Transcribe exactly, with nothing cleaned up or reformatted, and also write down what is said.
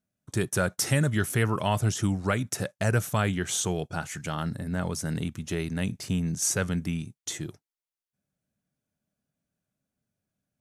It's uh, ten of your favorite authors who write to edify your soul, Pastor John, and that was in A P J nineteen seventy-two.